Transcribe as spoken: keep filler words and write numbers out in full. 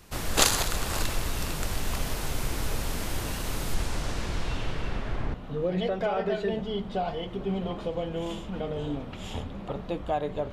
वरिष्ठांचा आदेश इच्छा आहे की तुम्ही लोकसभा निवडणूक लढवणार? प्रत्येक कार्यकर्ता